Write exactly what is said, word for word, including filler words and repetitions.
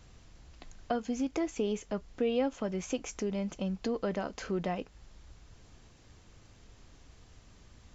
A visitor says a prayer for the six students and two adults who died.